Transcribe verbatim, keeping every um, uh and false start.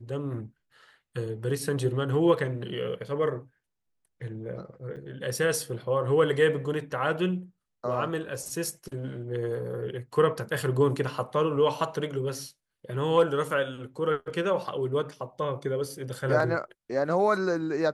قدام آه، باريس سان جيرمان. هو كان يعتبر ال- الاساس في الحوار، هو اللي جايب الجون التعادل اه وعامل اسيست الكرة بتاعت اخر جون كده، حطها له اللي هو حط رجله بس، يعني هو اللي رفع الكرة كده وح- والواد حطها كده بس دخلها يعني جون. يعني هو اللي